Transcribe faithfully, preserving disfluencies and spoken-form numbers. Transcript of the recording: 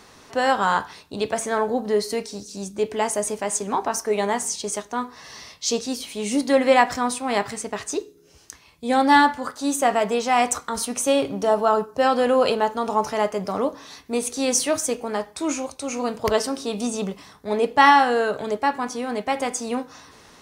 peur, à, il est passé dans le groupe de ceux qui, qui se déplacent assez facilement parce qu'il y en a chez certains chez qui il suffit juste de lever l'appréhension et après c'est parti. Il y en a pour qui ça va déjà être un succès d'avoir eu peur de l'eau et maintenant de rentrer la tête dans l'eau. Mais ce qui est sûr, c'est qu'on a toujours, toujours une progression qui est visible. On n'est pas, euh, on n'est pas pointilleux, on n'est pas tatillon.